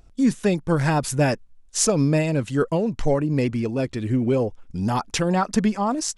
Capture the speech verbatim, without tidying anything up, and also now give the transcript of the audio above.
You think perhaps that some man of your own party may be elected who will not turn out to be honest?